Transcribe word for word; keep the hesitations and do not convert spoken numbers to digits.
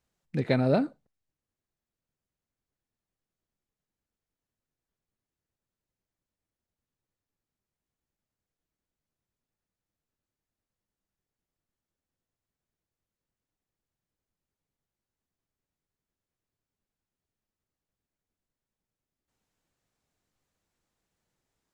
¿De Canadá?